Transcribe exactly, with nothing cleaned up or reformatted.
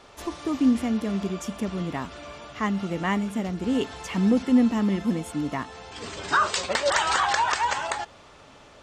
속도 빙상 경기를 지켜보느라 한국의 많은 사람들이 잠 못 드는 밤을 보냈습니다.